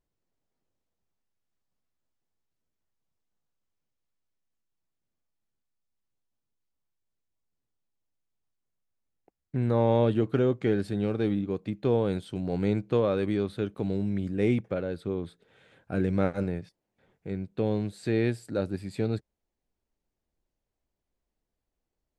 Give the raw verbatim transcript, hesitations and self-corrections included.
No, yo creo que el señor de Bigotito en su momento ha debido ser como un Milei para esos alemanes. Entonces, las decisiones